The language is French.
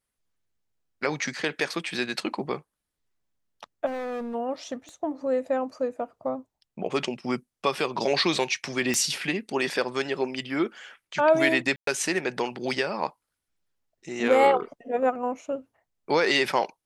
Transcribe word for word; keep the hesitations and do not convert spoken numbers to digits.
Là où tu crées le perso, tu faisais des trucs ou pas? Heu, non, je sais plus ce qu'on pouvait faire, on pouvait faire quoi? Bon, en fait, on pouvait pas faire grand chose, hein. Tu pouvais les siffler pour les faire venir au milieu, tu Ah pouvais les oui! déplacer, les mettre dans le brouillard et Ouais, on heu pouvait pas faire grand chose. Ouais et enfin